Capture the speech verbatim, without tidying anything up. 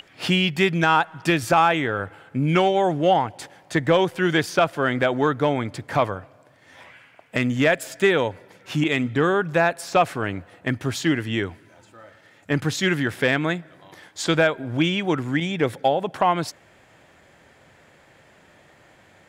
He did not desire nor want to go through this suffering that we're going to cover. And yet still, he endured that suffering in pursuit of you, That's right. in pursuit of your family, so that we would read of all the promises